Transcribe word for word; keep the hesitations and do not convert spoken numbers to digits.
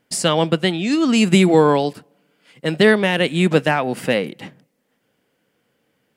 someone, but then you leave the world and they're mad at you, but that will fade.